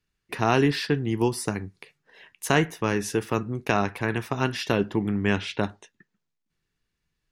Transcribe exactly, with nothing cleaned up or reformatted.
Das musikalische Niveau sank, zeitweise fanden gar keine Veranstaltungen mehr statt.